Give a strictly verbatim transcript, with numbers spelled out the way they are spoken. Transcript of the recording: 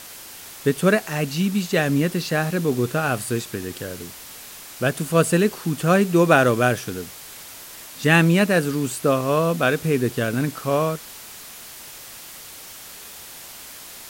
به طور عجیبی جمعیت شهر بوگوتا افزایش پیدا کرده بود و تو فاصله کوتاهی دو برابر شده بود. جمعیت از روستاها برای پیدا کردن کار